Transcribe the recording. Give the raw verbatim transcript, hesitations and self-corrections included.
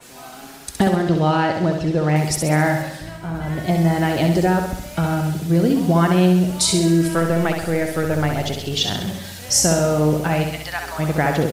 I learned a lot, went through the ranks there, um, and then I ended up um, really wanting to further my career, further my education. So I ended up going to graduate